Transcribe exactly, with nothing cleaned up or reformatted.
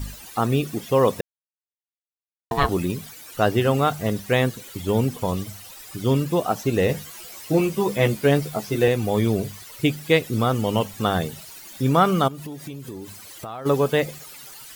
আমি ওচৰতে বুলি কাজিৰঙা এন্ট্ৰেন্স জোনখন যোনটো আছিলে কোনটো এন্ট্ৰেন্স আছিলে ময়ো ঠিককে ইমান মনত নাই ইমান নামটো কিন্তু তাৰ লগতে